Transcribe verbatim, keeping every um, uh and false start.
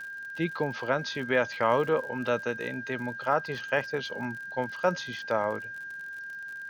Die conferentie werd gehouden omdat het een democratisch recht is om conferenties te houden.